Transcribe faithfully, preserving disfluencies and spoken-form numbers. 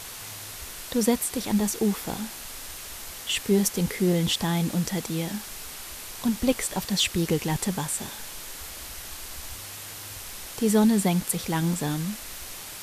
Du setzt dich an das Ufer, spürst den kühlen Stein unter dir und blickst auf das spiegelglatte Wasser. Die Sonne senkt sich langsam